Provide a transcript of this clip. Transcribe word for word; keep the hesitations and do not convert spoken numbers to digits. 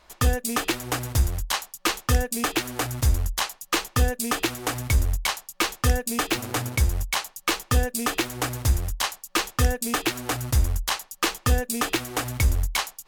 let me, let me, let me, let me, let me, let me, let me,